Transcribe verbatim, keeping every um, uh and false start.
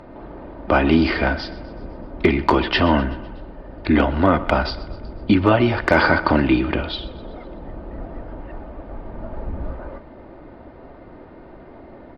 valijas, el colchón, los mapas y varias cajas con libros.